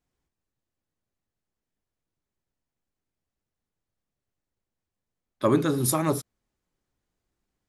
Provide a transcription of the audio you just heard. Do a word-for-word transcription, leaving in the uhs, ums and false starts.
طب انت تنصحنا